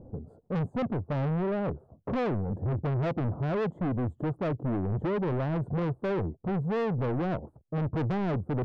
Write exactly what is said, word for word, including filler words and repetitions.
and simplifying your life. Corient has been helping high achievers just like you enjoy their lives more fully, preserve their wealth, and provide for the